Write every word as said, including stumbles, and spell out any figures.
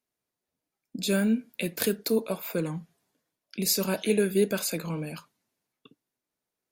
John est très tôt orphelin, il sera élevé par sa grand-mère.